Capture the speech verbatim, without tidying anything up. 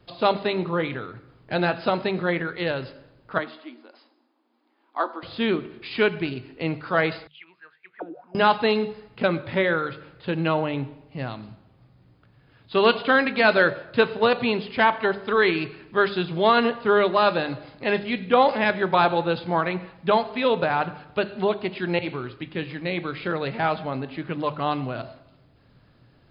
something greater. And that something greater is Christ Jesus. Our pursuit should be in Christ Jesus. Nothing compares to knowing Him. So let's turn together to Philippians chapter three, verses one through eleven. And if you don't have your Bible this morning, don't feel bad, but look at your neighbors, because your neighbor surely has one that you could look on with.